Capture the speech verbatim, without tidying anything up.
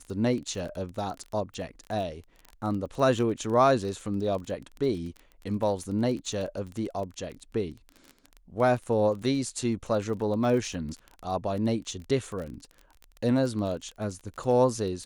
the nature of that object A, and the pleasure which arises from the object B involves the nature of the object B. Wherefore these two pleasurable emotions are by nature different, inasmuch as the causes